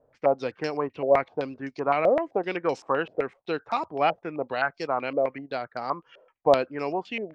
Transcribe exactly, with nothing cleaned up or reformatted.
studs. I can't wait to watch them duke it out. I don't know if they're going to go first. They're they're top left in the bracket on M L B dot com, but you know we'll see